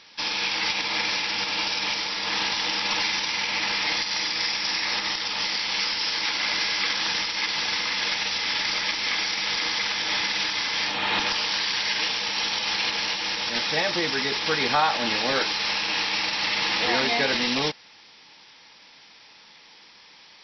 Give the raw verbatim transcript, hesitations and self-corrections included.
Sandpaper gets pretty hot when you work. You always got to be moving.